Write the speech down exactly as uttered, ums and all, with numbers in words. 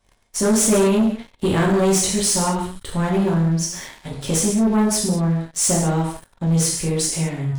So saying, he unlaced her soft, twining arms, and kissing her once more, set off on his fierce errand.